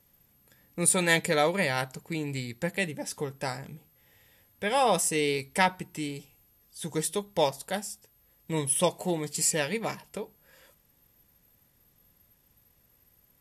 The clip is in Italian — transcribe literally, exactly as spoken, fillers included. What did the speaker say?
Non sono neanche laureato, quindi perché devi ascoltarmi? Però se capiti su questo podcast, non so come ci sei arrivato,